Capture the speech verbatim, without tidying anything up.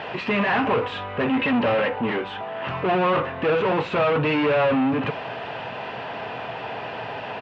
It's the input that you can direct news. Or there's also the, um, the